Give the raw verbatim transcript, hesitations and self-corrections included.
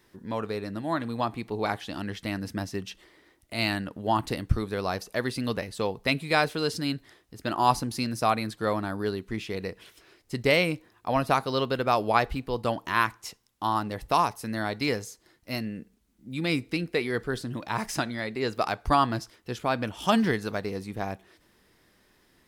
motivated in the morning. We want people who actually understand this message and want to improve their lives every single day. So thank you guys for listening. It's been awesome seeing this audience grow, and I really appreciate it. Today, I want to talk a little bit about why people don't act on their thoughts and their ideas. And you may think that you're a person who acts on your ideas, but I promise there's probably been hundreds of ideas you've had.